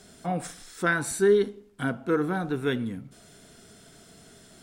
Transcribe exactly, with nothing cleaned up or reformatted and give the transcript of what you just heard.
Enfoncer un pervers de vigne.